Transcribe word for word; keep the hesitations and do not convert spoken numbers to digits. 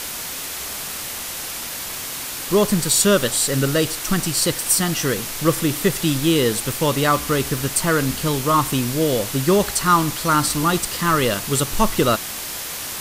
Brought into service in the late twenty-sixth century, roughly fifty years before the outbreak of the Terran-Kilrathi War, the Yorktown-class light carrier was a popular